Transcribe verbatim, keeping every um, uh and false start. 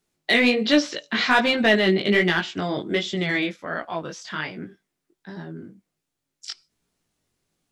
I mean, just having been an international missionary for all this time, um